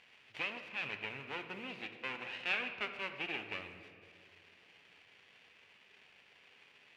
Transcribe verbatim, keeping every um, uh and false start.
James Hannigan wrote the music for the Harry Potter video games.